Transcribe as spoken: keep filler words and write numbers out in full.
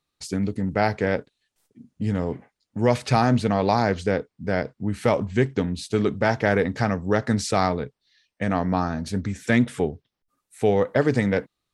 and looking back at, you know, rough times in our lives that that we felt victims, to look back at it and kind of reconcile it in our minds and be thankful for everything that